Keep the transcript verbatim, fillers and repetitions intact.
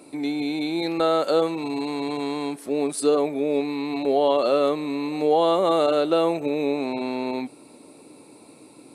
أنفسهم وأموالهم